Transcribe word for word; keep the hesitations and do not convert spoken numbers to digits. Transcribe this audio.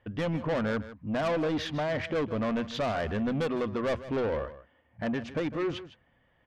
The dim corner now lay smashed open on its side in the middle of the rough floor, and its papers,